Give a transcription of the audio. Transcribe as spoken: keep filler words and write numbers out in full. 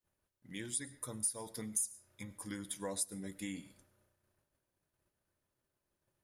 Music consultants include Rusty McGee.